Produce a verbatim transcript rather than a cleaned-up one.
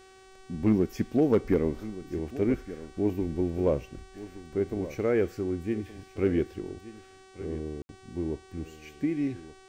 было тепло, во-первых, было и во-вторых, воздух был влажный. Воздух Поэтому был вчера я целый день проветривал. Было плюс четыре,